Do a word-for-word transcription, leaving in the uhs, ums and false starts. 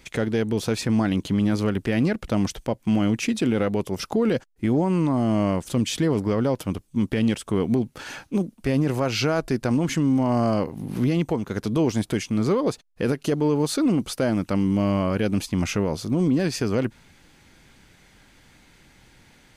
Когда я был совсем маленький, меня звали Пионер, потому что папа мой учитель и работал в школе, и он в том числе возглавлял там, пионерскую... Был, ну, пионер-вожатый, там, ну, в общем, я не помню, как эта должность точно называлась. И так как я был его сыном и постоянно там рядом с ним ошивался, ну, меня все звали